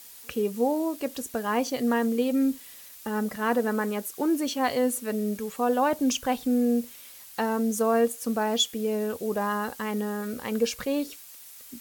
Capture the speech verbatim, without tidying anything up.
okay, wo gibt es Bereiche in meinem Leben, ähm, gerade wenn man jetzt unsicher ist, wenn du vor Leuten sprechen ähm, sollst zum Beispiel oder eine, ein Gespräch